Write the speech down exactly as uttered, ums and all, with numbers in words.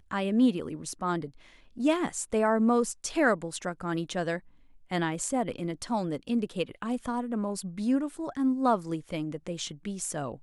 I immediately responded, "Yes, they are most terrible struck on each other," and I said it in a tone that indicated I thought it a most beautiful and lovely thing that they should be so.